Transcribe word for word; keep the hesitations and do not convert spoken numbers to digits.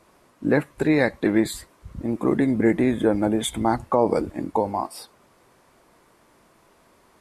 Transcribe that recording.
Left three activists, including British journalist Mark Covell, in comas.